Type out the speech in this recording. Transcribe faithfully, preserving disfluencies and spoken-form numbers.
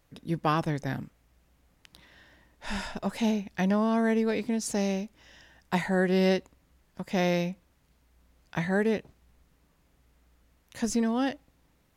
you bother them. Okay, I know already what you're going to say. I heard it. Okay, I heard it. Because you know what?